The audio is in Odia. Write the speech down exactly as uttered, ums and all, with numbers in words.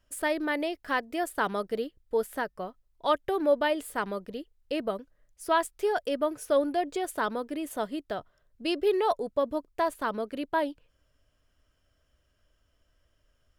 ବ୍ୟବସାୟୀମାନେ ଖାଦ୍ୟ ସାମଗ୍ରୀ, ପୋଷାକ, ଅଟୋମୋବାଇଲ୍ ସାମଗ୍ରୀ ଏବଂ ସ୍ୱାସ୍ଥ୍ୟ ଏବଂ ସୌନ୍ଦର୍ଯ୍ୟ ସାମଗ୍ରୀ ସହିତ ବିଭିନ୍ନ ଉପଭୋକ୍ତା ସାମଗ୍ରୀ ପାଇଁ